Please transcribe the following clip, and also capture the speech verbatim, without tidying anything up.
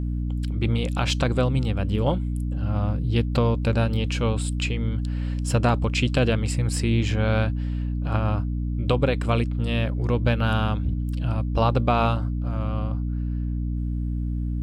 by mi až tak veľmi nevadilo. Je to teda niečo, s čím sa dá počítať a myslím si, že dobre kvalitne urobená platba